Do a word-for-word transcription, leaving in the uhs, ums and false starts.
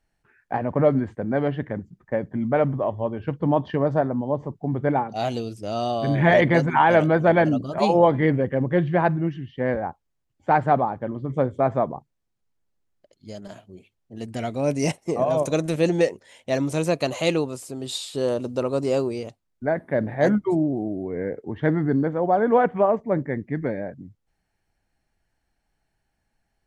احنا كنا بنستناه يا باشا، كانت كانت البلد بتبقى فاضيه. شفت ماتش مثلا لما مصر تكون بتلعب اهلي وز في اه نهائي كاس للدرجه العالم مثلا، للدرجه دي. هو كده كان، ما كانش في حد بيمشي في الشارع. الساعه سبعة كان المسلسل الساعه سبعة. يا لهوي للدرجه دي يعني انا اه افتكرت فيلم، يعني المسلسل كان حلو بس مش للدرجه دي قوي يعني. لا كان حلو حد و- وشادد الناس، وبعدين الوقت ده اصلا كان كده يعني.